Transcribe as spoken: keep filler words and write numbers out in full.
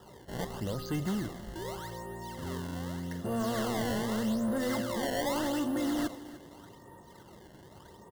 No C D. Come, they call me.